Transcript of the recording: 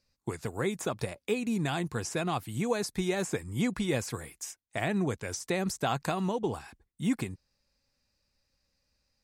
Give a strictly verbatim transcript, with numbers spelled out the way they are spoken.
with rates up to eighty-nine percent off U S P S and U P S rates. And with the Stamps dot com mobile app, you can